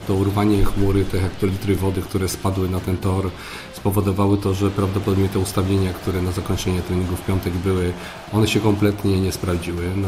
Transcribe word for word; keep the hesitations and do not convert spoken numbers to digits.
To urwanie chmury, te hektolitry wody, które spadły na ten tor, spowodowały to, że prawdopodobnie te ustawienia, które na zakończenie treningu w piątek były, one się kompletnie nie sprawdziły.